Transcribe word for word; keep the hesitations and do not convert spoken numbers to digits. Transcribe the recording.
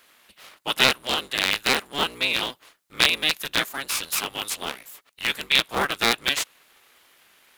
Well, that one day, that one meal may make the difference in someone's life. You can be a part of that mission.